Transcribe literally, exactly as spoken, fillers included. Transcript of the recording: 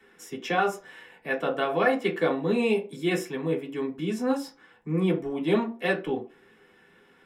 сейчас, это давайте-ка мы, если мы ведем бизнес, не будем эту